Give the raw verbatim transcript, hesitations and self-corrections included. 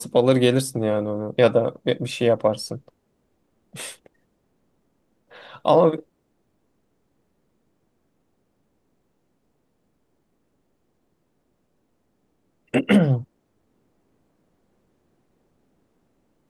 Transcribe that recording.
Basıp alır gelirsin yani onu. Ya da bir bir şey yaparsın. Ama